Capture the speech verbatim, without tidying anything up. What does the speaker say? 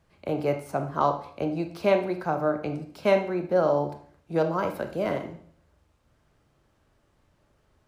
and get some help, and you can recover and you can rebuild your life again.